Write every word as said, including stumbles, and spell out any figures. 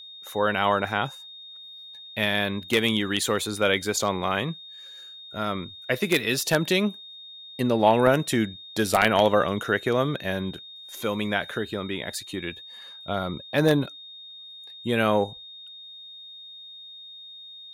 for an hour and a half and giving you resources that exist online. Um, I think it is tempting in the long run to design all of our own curriculum and filming that curriculum being executed. Um, and then, you know,